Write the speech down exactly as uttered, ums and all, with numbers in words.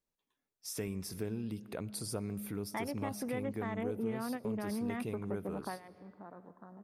Zanesville liegt am Zusammenfluss des Muskingum Rivers und des Licking Rivers.